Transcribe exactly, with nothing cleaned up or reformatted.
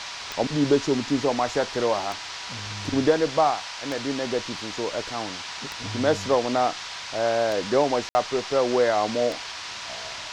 Omdi be show mti so ma hye tere wa ha timde ne ba na di negative so account timesro na eh de o ma prepare where amo